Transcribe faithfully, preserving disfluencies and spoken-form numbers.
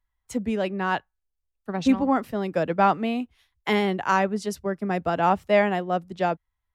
to be like not professional. People weren't feeling good about me. And I was just working my butt off there and I loved the job.